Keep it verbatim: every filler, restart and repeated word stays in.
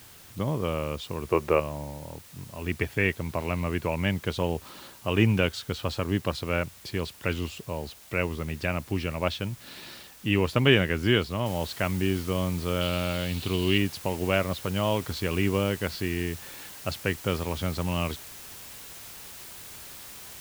no? de, sobretot de, de l'I P C, que en parlem habitualment, que és l'índex que es fa servir per saber si els preus, els preus de mitjana pugen o baixen, i ho estem veient aquests dies, no? Amb els canvis doncs, eh, introduïts pel govern espanyol, que si l'I V A, que si aspectes relacionats amb l'energia